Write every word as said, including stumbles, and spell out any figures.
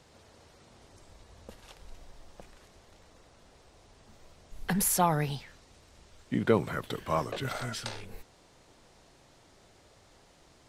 I'm sorry. You don't have to apologize.